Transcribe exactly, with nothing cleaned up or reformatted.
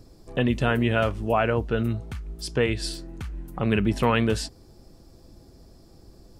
Anytime you have wide open space, I'm going to be throwing this